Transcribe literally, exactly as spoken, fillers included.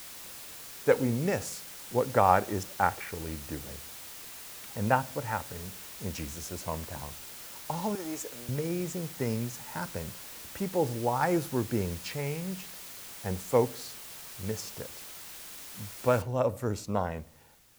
that we miss what God is actually doing. And that's what happened in Jesus' hometown. All of these amazing things happened. People's lives were being changed, and folks missed it. But I love verse nine.